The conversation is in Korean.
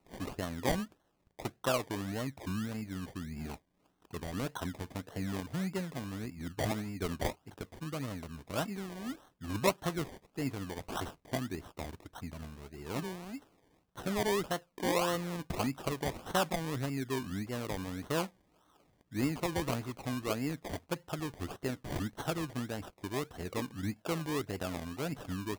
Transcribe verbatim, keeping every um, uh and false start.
중요한 국가 공무원 법령진술 유무, 그 다음에 감찰청 공무원 행정 강령에 위반된다 이렇게 판단하는 겁니다. 네. 위법하게 속된 정보가 다시 포함되어 있다 이렇게 판단하는 거예요. 네. 통으로 사건 감찰과 사방의 혐의를 인정을 하면서 윤석열 당시 총장이 적법하게 고시된 검찰을 중단시키고 대검 일정부에 배당한 건 증거